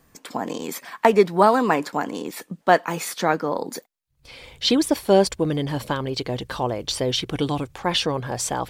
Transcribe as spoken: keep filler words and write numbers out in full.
twenties. I did well in my twenties, but I struggled. She was the first woman in her family to go to college, so she put a lot of pressure on herself